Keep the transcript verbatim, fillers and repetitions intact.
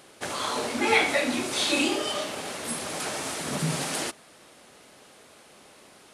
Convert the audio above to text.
Oh man, are you kidding me?